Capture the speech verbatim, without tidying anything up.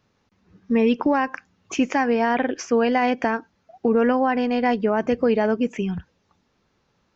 Medikuak txiza behar zuela-eta, urologoarenera joateko iradoki zion.